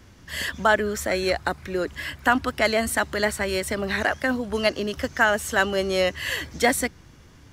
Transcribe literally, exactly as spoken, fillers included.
baru saya upload. Tanpa kalian siapalah saya. Saya mengharapkan hubungan ini kekal selamanya. Just a